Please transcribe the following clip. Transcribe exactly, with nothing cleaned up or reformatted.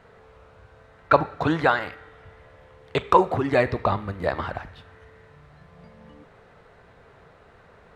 कब खुल जाएं, एक कौ खुल जाए तो काम बन जाए महाराज।